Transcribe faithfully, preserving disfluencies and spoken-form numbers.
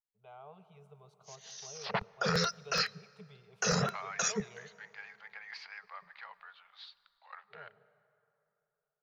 Now he's the most clutch player. Like, he doesn't need to be. If he uh, he's, he's, been getting, he's been getting saved by Mikal Bridges quite a bit. Yeah.